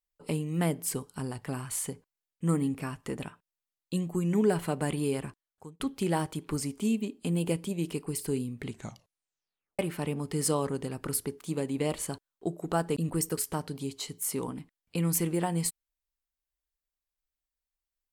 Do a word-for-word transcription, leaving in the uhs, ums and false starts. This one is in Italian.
è in mezzo alla classe, non in cattedra, in cui nulla fa barriera, con tutti i lati positivi e negativi che questo implica. Magari faremo tesoro della prospettiva diversa occupata in questo stato di eccezione, e non servirà a nessuno